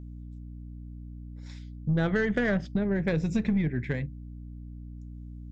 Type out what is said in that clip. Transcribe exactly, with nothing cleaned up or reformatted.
Not very fast, not very fast. It's a commuter train.